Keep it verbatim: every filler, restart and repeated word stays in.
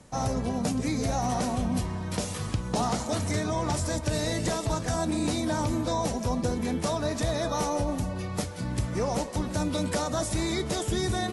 Algún día, bajo el cielo las estrellas va caminando donde el viento le lleva, y ocultando en cada sitio su identidad.